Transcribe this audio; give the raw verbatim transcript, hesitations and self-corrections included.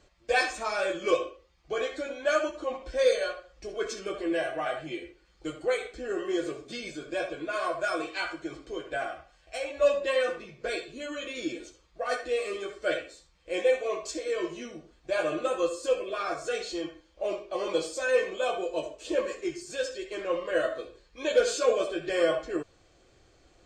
That's how it looked. But it could never compare to what you're looking at right here. The Great Pyramids of Giza that the Nile Valley Africans put down. Ain't no damn debate. Here it is, right there in your face. And they won't tell you that another civilization on, on the same level of Kemet existed in America. Nigga, show us the damn pyramid.